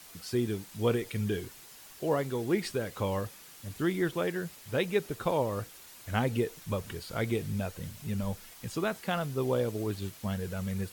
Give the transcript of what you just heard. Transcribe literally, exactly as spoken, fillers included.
and see to what it can do. Or I can go lease that car, and three years later, they get the car, and I get bupkis. I get nothing, you know. And so that's kind of the way I've always explained it. I mean, it's